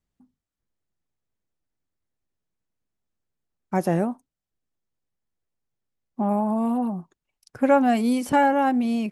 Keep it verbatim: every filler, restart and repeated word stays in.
맞아요? 어, 그러면 이 사람이